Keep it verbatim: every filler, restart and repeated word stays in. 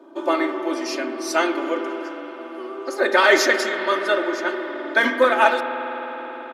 पन पोजिशन संग वर्तक हजरत आयशा मंजर वुचान तम कर अर्ज